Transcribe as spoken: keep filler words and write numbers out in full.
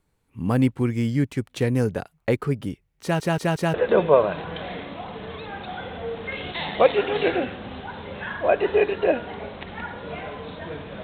ꯃꯅꯤꯄꯨꯔꯒꯤ ꯌꯨꯇ꯭ꯌꯨꯕ ꯆꯦꯅꯦꯜꯗ ꯑꯩꯈꯣꯏꯒꯤ ꯆꯥ ꯆꯥ ꯆꯥ ꯆꯥ